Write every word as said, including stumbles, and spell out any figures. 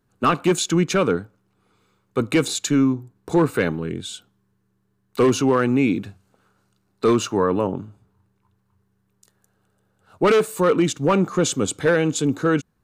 not gifts to each other, but gifts to poor families, those who are in need, those who are alone? What if, for at least one Christmas, parents encourage